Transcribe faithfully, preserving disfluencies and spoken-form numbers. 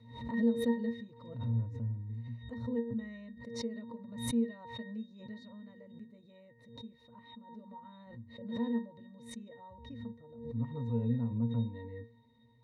أهلا وسهلا فيكم. أهلا وسهلا أخوتنا بتتشاركوا بمسيرة فنية. رجعونا للبدايات، كيف أحمد ومعاذ انغرموا بالموسيقى وكيف انطلقوا؟ نحن صغيرين عامة يعني